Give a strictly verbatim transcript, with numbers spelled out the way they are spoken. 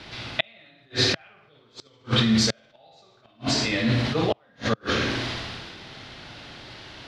And this Caterpillar Silver gene set also comes in the large version.